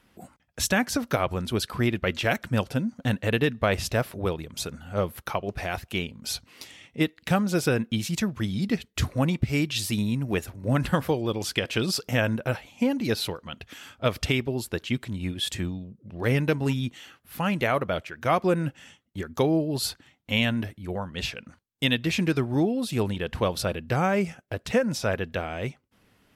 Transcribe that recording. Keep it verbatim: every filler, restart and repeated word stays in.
Stacks of Goblins was created by Jack Milton and edited by Steph Williamson of Cobblepath Games. It comes as an easy-to-read, twenty-page zine with wonderful little sketches and a handy assortment of tables that you can use to randomly find out about your goblin, your goals, and your mission. In addition to the rules, you'll need a twelve-sided die, a ten-sided die,